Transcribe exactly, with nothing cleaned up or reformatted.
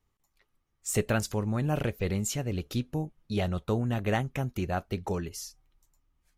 Se transformó en la referencia del equipo y anotó una gran cantidad de goles.